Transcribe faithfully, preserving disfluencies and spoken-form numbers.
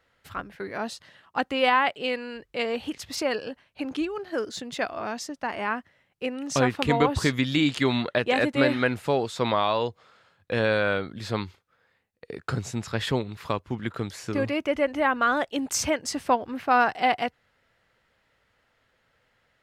fremføres. Og det er en øh, helt speciel hengivenhed, synes jeg også, der er inden så for vores... Og et kæmpe vores... privilegium, at, ja, at man, man får så meget øh, ligesom koncentration fra publikums side. Det er jo det, det er den der meget intense form for, at, at